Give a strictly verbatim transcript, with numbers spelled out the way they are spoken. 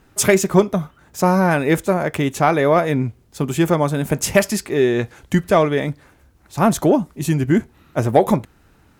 tre sekunder, så har han efter, at Keita laver en, som du siger før, også en fantastisk øh, dybdeaflevering, så har han scoret i sin debut. Altså, hvor kom